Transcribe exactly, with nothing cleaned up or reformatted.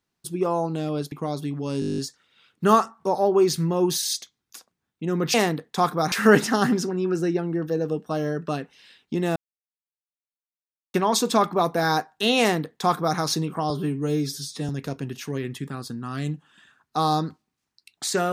we all know, as Crosby was not the always most, you know, mature, and talk about her at times when he was a younger bit of a player, but, you know, can also talk about that and talk about how Sidney Crosby raised the Stanley Cup in Detroit in two thousand nine. Um, so